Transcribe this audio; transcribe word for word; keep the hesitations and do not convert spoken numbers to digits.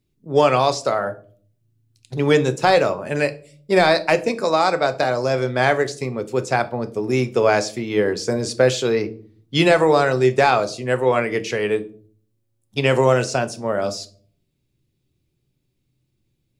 one All-Star and you win the title. And, it, you know, I, I think a lot about that eleven Mavericks team with what's happened with the league the last few years. And especially, you never want to leave Dallas. You never want to get traded. You never want to sign somewhere else.